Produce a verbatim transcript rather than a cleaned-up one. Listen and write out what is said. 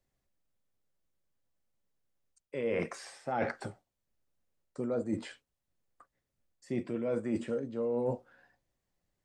Exacto, tú lo has dicho. Sí, tú lo has dicho. Yo